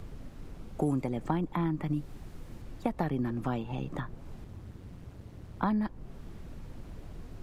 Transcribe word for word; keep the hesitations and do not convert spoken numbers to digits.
Kuuntele vain ääntäni ja tarinan vaiheita. Anna